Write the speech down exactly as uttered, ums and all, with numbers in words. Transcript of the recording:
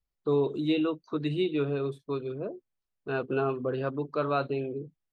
तो ये लोग खुद ही जो है उसको जो है अपना बढ़िया बुक करवा देंगे।